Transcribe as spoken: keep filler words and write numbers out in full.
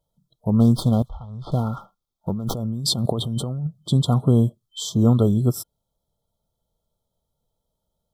我们一起来谈一下我们在冥想过程中经常会使用的一个词。